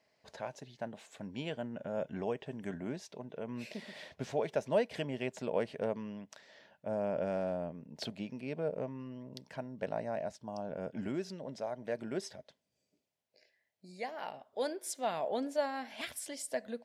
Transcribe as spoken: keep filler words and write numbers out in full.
tatsächlich dann von mehreren äh, Leuten gelöst. Und ähm, bevor ich das neue Krimi-Rätsel euch ähm, äh, äh, zugegen gebe, ähm, kann Bella ja erstmal äh, lösen und sagen, wer gelöst hat. Ja, und zwar unser herzlichster Glückwunsch